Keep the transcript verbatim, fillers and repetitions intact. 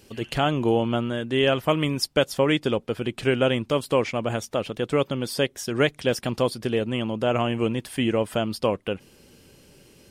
Och det kan gå, men det är i alla fall min spetsfavorit i loppet, för det kryllar inte av startsnabba hästar. Så att jag tror att nummer sex, Reckless, kan ta sig till ledningen, och där har han vunnit fyra av fem starter.